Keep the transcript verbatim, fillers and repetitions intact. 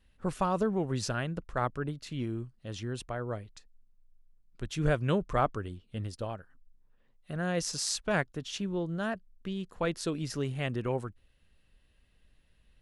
Her father will resign the property to you as yours by right. But you have no property in his daughter, and I suspect that she will not be quite so easily handed over.